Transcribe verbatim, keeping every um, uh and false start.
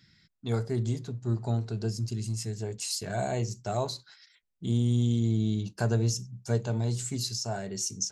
Eu acredito por conta das inteligências artificiais e tal, e cada vez vai estar mais difícil essa área, assim,